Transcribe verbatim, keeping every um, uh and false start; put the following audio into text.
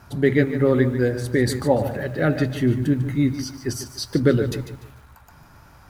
began rolling the spacecraft at altitude to increase its stability.